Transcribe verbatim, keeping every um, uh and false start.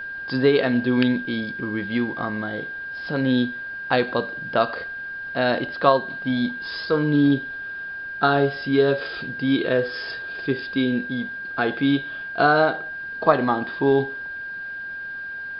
Today I'm doing a review on my Sony iPod dock. Uh, it's called the Sony I C F D S fifteen E I P. Uh, quite a mouthful.